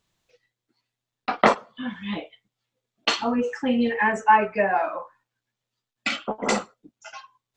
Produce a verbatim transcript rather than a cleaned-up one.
All right. Always cleaning as I go.